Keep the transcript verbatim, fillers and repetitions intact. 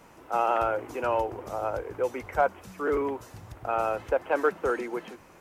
Uh, you know, uh, they'll be cut through uh, September thirtieth, which is